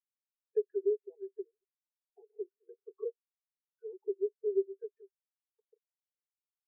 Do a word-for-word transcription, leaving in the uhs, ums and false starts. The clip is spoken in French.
Quelques autres en essayant, entre autres Maître Coste, feront connaître leur réputation.